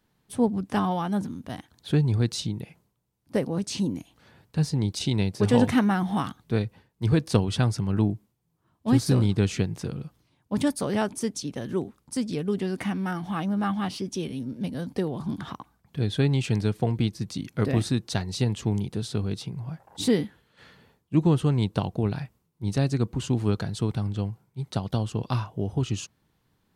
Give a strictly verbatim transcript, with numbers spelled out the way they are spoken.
做不到啊，那怎么办？所以你会气馁？对，我会气馁。但是你气馁之后，我就是看漫画。对，你会走向什么路？就是你的选择了。我就走掉自己的路，自己的路就是看漫画，因为漫画世界里每个人对我很好。对，所以你选择封闭自己，而不是展现出你的社会情怀。是。如果说你倒过来，你在这个不舒服的感受当中，你找到说啊，我或许